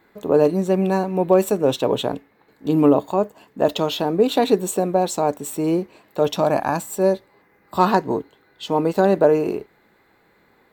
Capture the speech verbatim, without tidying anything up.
و در این زمینه مباحثه داشته باشند. این ملاقات در چهارشنبه ششم دسامبر ساعت سه تا چهار عصر خواهد بود. شما میتونید برای